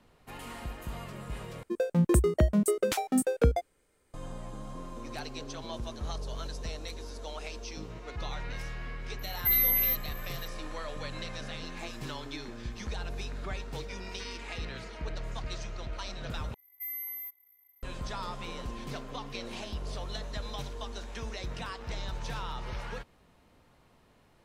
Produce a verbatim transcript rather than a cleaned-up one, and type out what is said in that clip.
You gotta get your motherfucking hustle. Understand niggas is gonna hate you regardless. Get that out of your head, that fantasy world where niggas ain't hating on you. You gotta be grateful. You need haters. What the fuck is you complaining about? Haters' job is to fucking hate, so let them motherfuckers do their goddamn job. What